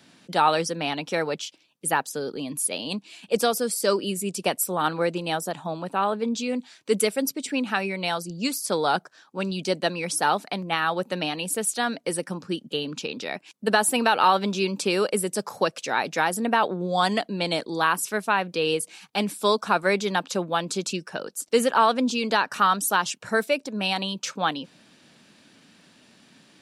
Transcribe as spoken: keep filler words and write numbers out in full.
dollars a manicure, which is absolutely insane. It's also so easy to get salon-worthy nails at home with Olive and June. The difference between how your nails used to look when you did them yourself and now with the Mani system is a complete game changer. The best thing about Olive and June too is it's a quick dry. Dries in about one minute, lasts for five days, and full coverage in up to one to two coats. Visit olive and june dot com slash perfect mani twenty.